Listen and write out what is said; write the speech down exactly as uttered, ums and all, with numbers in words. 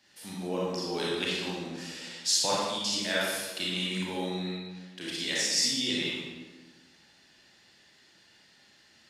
wurden so in Richtung Spot-E T F-Genehmigung durch die S E C,